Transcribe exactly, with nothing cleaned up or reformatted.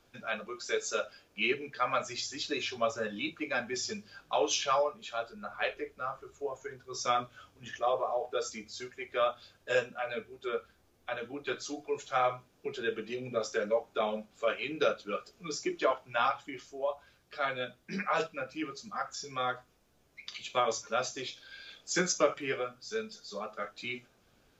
einen Rücksetzer geben, kann man sich sicherlich schon mal seine Lieblinge ein bisschen ausschauen. Ich halte eine Hightech nach wie vor für interessant und ich glaube auch, dass die Zykliker äh, eine gute, eine gute Zukunft haben, unter der Bedingung, dass der Lockdown verhindert wird. Und es gibt ja auch nach wie vor keine Alternative zum Aktienmarkt. Ich mache es plastisch. Zinspapiere sind so attraktiv